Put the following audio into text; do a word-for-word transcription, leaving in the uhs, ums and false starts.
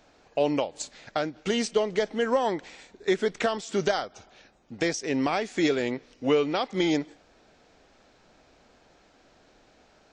or not. And please don't get me wrong, if it comes to that, this, in my feeling, will not mean